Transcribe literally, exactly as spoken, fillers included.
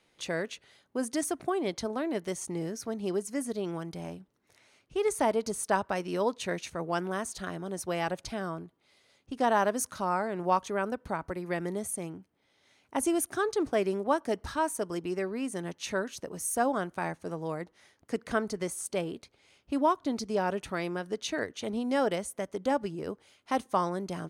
Church was disappointed to learn of this news when he was visiting one day. He decided to stop by the old church for one last time on his way out of town. He got out of his car and walked around the property reminiscing. As he was contemplating what could possibly be the reason a church that was so on fire for the Lord could come to this state, he walked into the auditorium of the church and he noticed that the W had fallen down